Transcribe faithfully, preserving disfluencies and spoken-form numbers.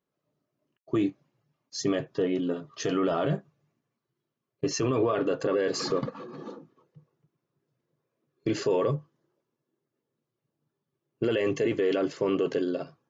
qui si mette il cellulare e se uno guarda attraverso il foro, la lente rivela il fondo della